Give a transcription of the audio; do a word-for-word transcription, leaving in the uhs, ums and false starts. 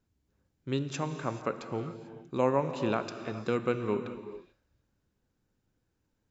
Min Chong Comfort Home, Lorong Kilat and Durban Road.